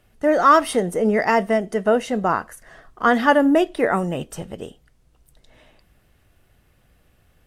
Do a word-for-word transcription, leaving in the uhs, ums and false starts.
There's options in your Advent devotion box on how to make your own nativity.